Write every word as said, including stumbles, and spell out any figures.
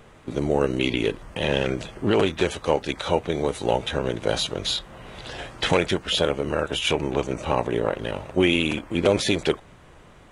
the more immediate and really difficulty coping with long-term investments. twenty-two percent of America's children live in poverty right now. We, we don't seem to